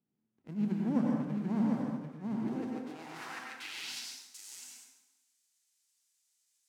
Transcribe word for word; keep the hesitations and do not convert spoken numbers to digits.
And even more, even more, even more.